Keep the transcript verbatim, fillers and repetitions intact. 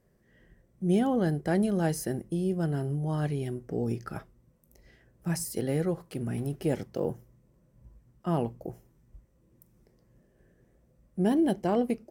Mie olen Tanilaisen Iivanan muarien poika. Vassilei rohkimaini kertoo. Alku. Männä talvi